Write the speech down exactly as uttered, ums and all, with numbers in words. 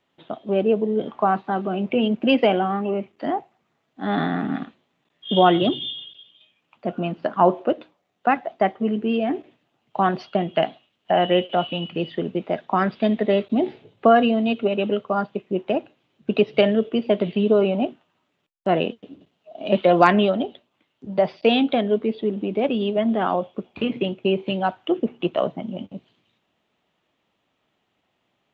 So variable costs are going to increase along with the uh, volume, that means the output, but that will be a constant uh, rate of increase will be there. Constant rate means per unit variable cost, if you take, if it is ten rupees at a zero unit, sorry, at a one unit, the same ten rupees will be there even the output is increasing up to fifty thousand units.